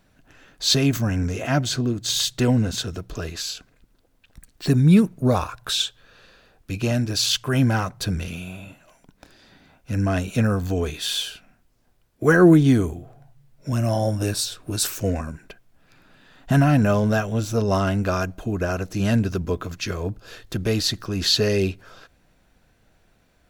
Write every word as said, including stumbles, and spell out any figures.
savoring the absolute stillness of the place. The mute rocks began to scream out to me in my inner voice, "Where were you when all this was formed?" And I know that was the line God pulled out at the end of the book of Job to basically say,